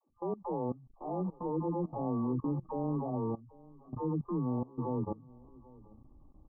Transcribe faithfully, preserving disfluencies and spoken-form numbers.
Therefore, all created at home with this same value until the season is over.